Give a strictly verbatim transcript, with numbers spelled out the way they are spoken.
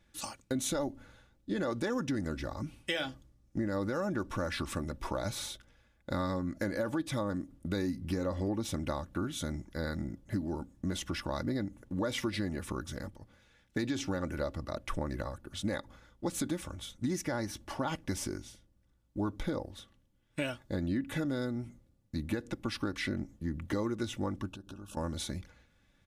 thought. And so, you know, they were doing their job. Yeah. You know, they're under pressure from the press. Um, and every time they get a hold of some doctors and, and who were misprescribing, in West Virginia, for example, they just rounded up about twenty doctors. Now, what's the difference? These guys' practices were pills. Yeah. And you'd come in, you'd get the prescription, you'd go to this one particular pharmacy,